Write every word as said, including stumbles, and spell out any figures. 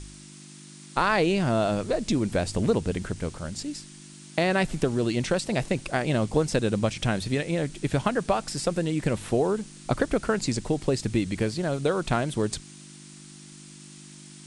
I uh, do invest a little bit in cryptocurrencies, and I think they're really interesting. I think, uh, you know, Glenn said it a bunch of times. If you, you know, if a hundred bucks is something that you can afford, a cryptocurrency is a cool place to be because, you know, there are times where it's